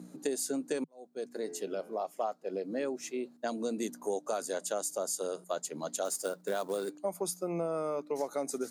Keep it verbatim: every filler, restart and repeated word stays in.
Suntem la o petrecere la fratele meu și ne-am gândit cu ocazia aceasta să facem această treabă. Am fost în, într-o vacanță de